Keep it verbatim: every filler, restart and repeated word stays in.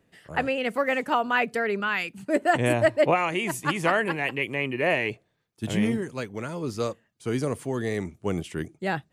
Wow. I mean, if we're going to call Mike Dirty Mike. yeah. Well, he's he's earning that nickname today. Did I you mean, hear, like, when I was up, so he's on a four-game winning streak. Yeah.